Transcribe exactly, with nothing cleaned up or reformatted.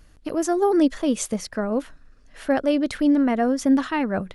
It was a lonely place, this grove, for it lay between the meadows and the high road.